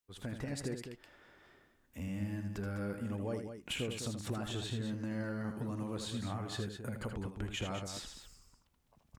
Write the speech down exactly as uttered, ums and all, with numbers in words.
was fantastic. And, uh, you know, White showed some flashes here and there. Ulanovas, you know, obviously a couple of big shots.